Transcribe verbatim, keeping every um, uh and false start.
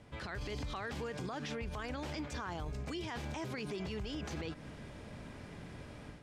Carpet, hardwood, luxury vinyl, and tile. We have everything you need to make